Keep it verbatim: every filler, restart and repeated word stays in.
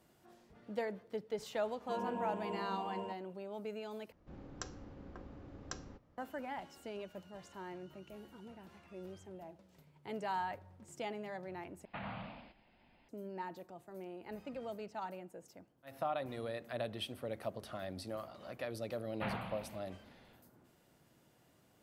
They're, th this show will close on Broadway now, and then we will be the only. Never forget seeing it for the first time and thinking, oh my God, that could be me someday. And uh, standing there every night and saying, it's magical for me, and I think it will be to audiences too. I thought I knew it. I'd auditioned for it a couple times. You know, like I was like, everyone knows a chorus line.